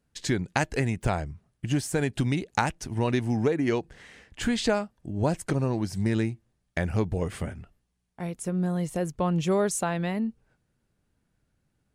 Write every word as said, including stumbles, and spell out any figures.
At any time. You just send it to me at Rendezvous Radio. Trisha, what's going on with Millie and her boyfriend? All right, so Millie says, Bonjour, Simon.